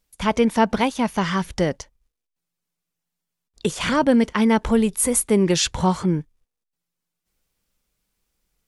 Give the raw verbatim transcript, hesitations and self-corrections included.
hat den Verbrecher verhaftet. Ich habe mit einer Polizistin gesprochen.